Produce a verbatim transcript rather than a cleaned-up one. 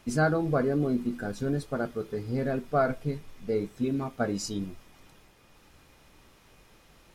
Se realizaron varias modificaciones para proteger al parque del clima parisino.